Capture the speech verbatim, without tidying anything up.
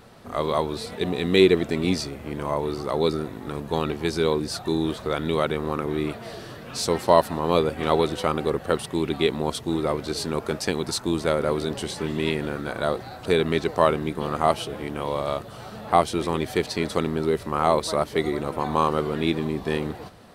I, I was. It, it made everything easy. You know, I was. I wasn't you know, going to visit all these schools because I knew I didn't want to be so far from my mother. You know, I wasn't trying to go to prep school to get more schools. I was just, you know, content with the schools that that was interested in me, and, and that, that played a major part in me going to Hofstra. You know, uh, Hofstra was only fifteen, twenty minutes away from my house, so I figured, you know, if my mom ever needed anything,